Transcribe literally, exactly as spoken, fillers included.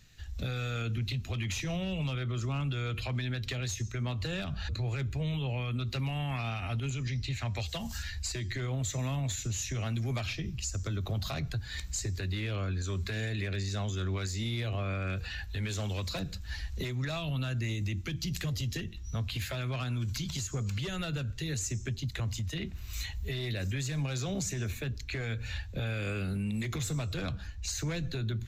Euh, d'outils de production. On avait besoin de trois mille mètres carrés supplémentaires pour répondre notamment à, à deux objectifs importants. C'est qu'on s'en lance sur un nouveau marché qui s'appelle le contract, c'est-à-dire les hôtels, les résidences de loisirs, euh, les maisons de retraite, et où là on a des, des petites quantités. Donc il fallait avoir un outil qui soit bien adapté à ces petites quantités. Et la deuxième raison, c'est le fait que euh, les consommateurs souhaitent de